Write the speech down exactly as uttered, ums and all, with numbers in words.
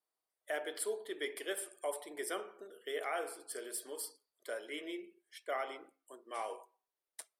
Er bezog den Begriff auf den gesamten Realsozialismus unter Lenin, Stalin und Mao.